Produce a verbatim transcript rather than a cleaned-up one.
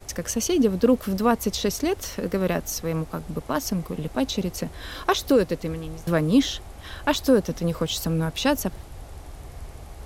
Как соседи вдруг в двадцать шесть лет говорят своему как бы пасынку или падчерице: а что это ты мне не звонишь? А что это ты не хочешь со мной общаться?